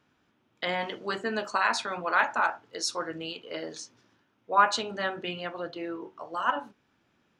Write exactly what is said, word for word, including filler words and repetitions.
And within the classroom, what I thought is sort of neat is watching them being able to do a lot of